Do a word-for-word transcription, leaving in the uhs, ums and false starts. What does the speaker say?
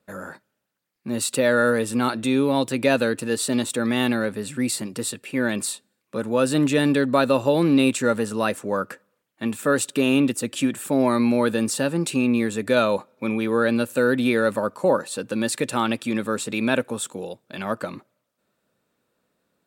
terror. This terror is not due altogether to the sinister manner of his recent disappearance, but was engendered by the whole nature of his life work, and first gained its acute form more than seventeen years ago, when we were in the third year of our course at the Miskatonic University Medical School in Arkham.